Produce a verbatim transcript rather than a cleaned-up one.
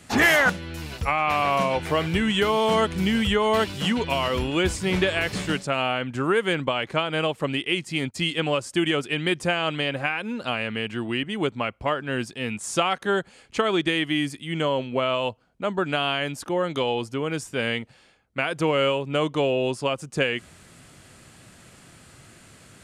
Here. Oh, from New York, New York, you are listening to Extra Time, driven by Continental from the A T and T M L S studios in Midtown Manhattan. I am Andrew Wiebe with my partners in soccer. Charlie Davies, you know him well, number nine, scoring goals, doing his thing. Matt Doyle, no goals, lots of take.